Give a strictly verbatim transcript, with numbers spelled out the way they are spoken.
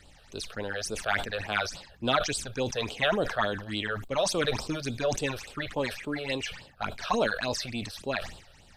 this printer is the fact that it has not just the built-in camera card reader, but also it includes a built-in three point three inch uh, color L C D display.